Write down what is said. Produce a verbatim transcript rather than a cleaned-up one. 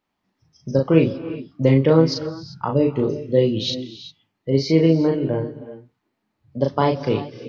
The creek then turns away to the east, receiving Milne, the Pike Creek.